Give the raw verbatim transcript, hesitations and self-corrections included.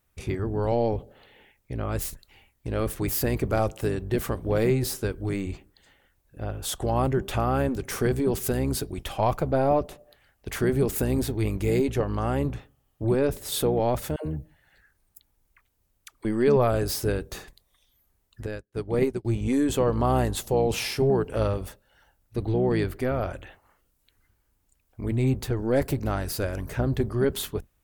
here. We're all, you know, I, th- you know, if we think about the different ways that we uh, squander time, the trivial things that we talk about, the trivial things that we engage our mind with so often, we realize that that the way that we use our minds falls short of the glory of God. We need to recognize that and come to grips with